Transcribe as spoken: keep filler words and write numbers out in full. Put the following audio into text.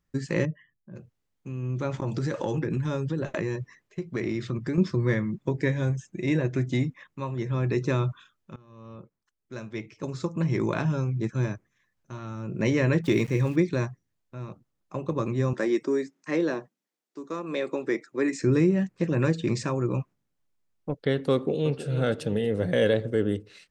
tôi sẽ ờ, ừm, văn phòng tôi sẽ ổn định hơn, với lại ờ, thiết bị phần cứng phần mềm ok hơn. Ý là tôi chỉ mong vậy thôi, để cho ờ, làm việc cái công suất nó hiệu quả hơn vậy thôi à. Ờ, nãy giờ nói chuyện thì không biết là ờ, ông có bận gì không, tại vì tôi thấy là tôi có mail công việc phải đi xử lý á, chắc là nói chuyện sau được không? Ok, tôi cũng chu- chuẩn bị về đây bởi vì